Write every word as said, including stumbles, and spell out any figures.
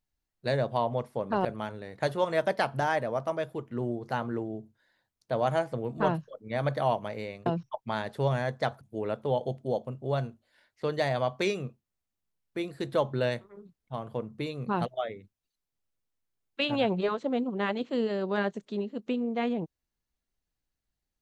แล้วเดี๋ยวพอหมดฝนมันจะค่ะมันเลยถ้าช่วงเนี้ยก็จับได้แต่ว่าต้องไปขุดรูตามรูแต่ว่าถ้าสมมติหมดฝนค่ะเงี้ยมันจะออกมาเองออกมาช่วงนั้นจับกูแล้วตัวอวบๆอ้วนๆส่วนใหญ่เอามาปิ้งปิ้งคือจบเลยอืมถอนขนปิ้งอร่อค่ะยปิ้งอย่างใช่เดียวใช่ไหมหนูนานี่คือเวลาจะกินนี่คือปิ้งได้อย่าง